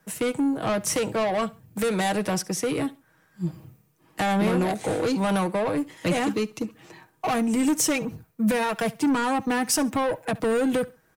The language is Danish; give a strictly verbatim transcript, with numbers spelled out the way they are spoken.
trafikken og tænker over, hvem er det, der skal se jer? Mm. Er der Hvornår går I? Hvornår går I? Rigtig ja. vigtigt. Og en lille ting, vær rigtig meget opmærksom på, at både